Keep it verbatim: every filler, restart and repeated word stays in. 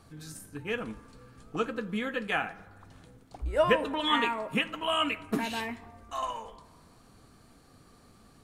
Just hit him. Look at the bearded guy. Yo, hit the blondie. Ow. Hit the blondie. Bye bye. Oh.